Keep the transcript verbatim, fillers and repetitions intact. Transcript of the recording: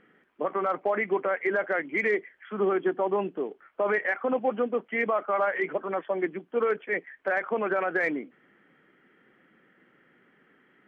ঘটনার পরই গোটা এলাকা ঘিরে শুরু হয়েছে তদন্ত। তবে এখনো পর্যন্ত কে বা কারা এই ঘটনার সঙ্গে যুক্ত রয়েছে তা এখনো জানা যায়নি।